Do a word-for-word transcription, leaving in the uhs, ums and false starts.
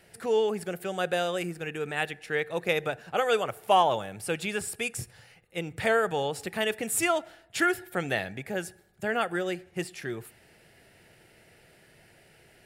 Cool, he's going to fill my belly, he's going to do a magic trick. Okay, but I don't really want to follow him. So Jesus speaks in parables to kind of conceal truth from them because they're not really his true